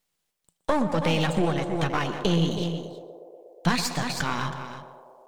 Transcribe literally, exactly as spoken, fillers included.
Onko teillä huonetta vai ei? Vastatkaa.